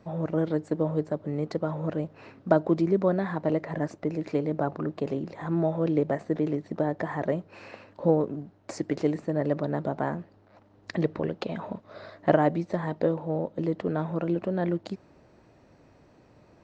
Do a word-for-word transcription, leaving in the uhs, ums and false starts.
hore re tsebe ho etsa bonnete ba hore bakudi le bona ha ba le ka hara sepetlele ba bolokelehile, ha mmoho le basebeletsi ba ka hare ho sepetlele sena le bona ba ba le polokeho. Ra bitsa hape ho letona hore letona loki